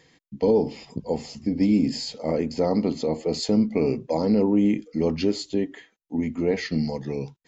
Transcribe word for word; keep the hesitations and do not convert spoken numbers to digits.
Both of these are examples of a simple, binary logistic regression model.